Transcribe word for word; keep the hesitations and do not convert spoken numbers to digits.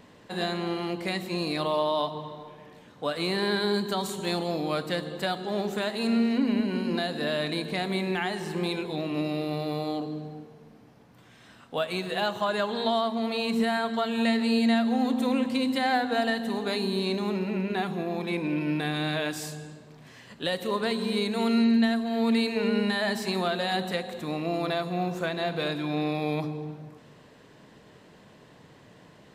كثيرا وإن تصبروا وتتقوا فإن ذلك من عزم الأمور وإذ أخذ الله ميثاق الذين أوتوا الكتاب لتبيننه للناس لتبيننه للناس ولا تكتمونه فنبذوه